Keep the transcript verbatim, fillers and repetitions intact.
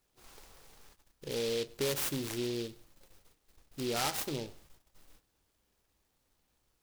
é, P S G e Arsenal,